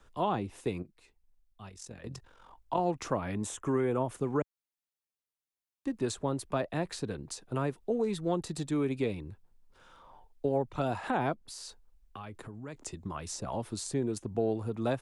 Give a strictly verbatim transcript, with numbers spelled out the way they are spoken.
I think, I said, I'll try and screw it off the rail. I did this once by accident, and I've always wanted to do it again. Or perhaps, I corrected myself as soon as the ball had left